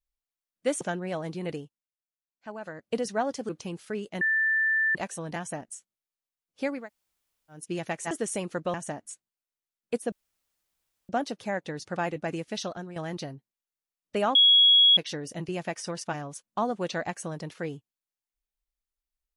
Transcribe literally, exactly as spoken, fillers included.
This is Unreal and Unity. However, it is relatively obtain free and excellent assets. Here we recommend V F X is the same for both assets. It's the bunch of characters provided by the official Unreal Engine. They all pictures and V F X source files, all of which are excellent and free.